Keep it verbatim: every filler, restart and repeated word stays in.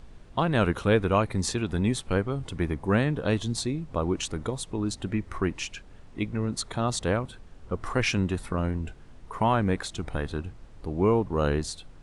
I now declare that I consider the newspaper to be the grand agency by which the gospel is to be preached, ignorance cast out, oppression dethroned, crime extirpated, the world raised,